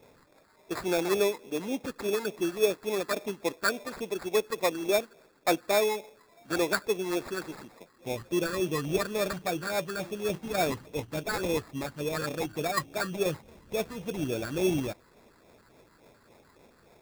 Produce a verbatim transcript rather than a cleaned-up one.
Es un anhelo de muchos chilenos que hoy día destina una parte importante de su presupuesto familiar al pago de los gastos de universidad de sus hijos. Postura del gobierno respaldada por las universidades estatales, más allá de los reiterados cambios que ha sufrido la medida.